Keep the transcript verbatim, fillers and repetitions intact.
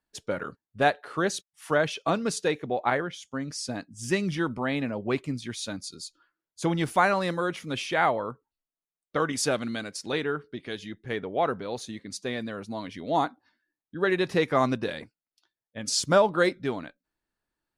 better. That crisp, fresh, unmistakable Irish Spring scent zings your brain and awakens your senses. So when you finally emerge from the shower thirty-seven minutes later, because you pay the water bill so you can stay in there as long as you want, you're ready to take on the day and smell great doing it.